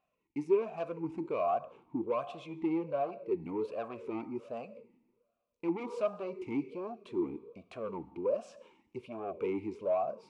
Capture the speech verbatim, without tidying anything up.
Is there a heaven with a God who watches you day and night and knows every thought you think? And will someday take you to eternal bliss if you obey his laws?